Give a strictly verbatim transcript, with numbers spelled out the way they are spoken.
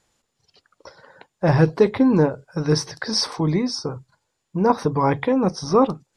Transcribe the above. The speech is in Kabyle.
Ahat akken ad as-tekkes ɣef wul-is, neɣ tebɣa kan ad tt-tẓer.